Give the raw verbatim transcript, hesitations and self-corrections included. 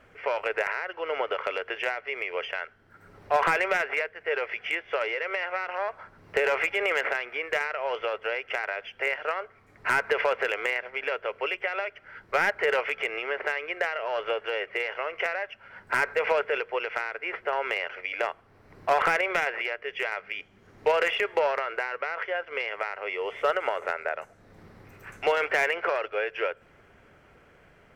فاقد هر گونه مداخلات جوی می باشند. آخرین وضعیت ترافیکی سایر محورها: ترافیک نیمه سنگین در آزادراه کرج تهران حد فاصله مهرویلا تا پل کلاک و ترافیک نیمه سنگین در آزادراه تهران کرج حد فاصله پل فردیس تا مهرویلا. آخرین وضعیت جوی: بارش باران در برخی از محورهای استان مازندران. مهمترین کارگاه جاده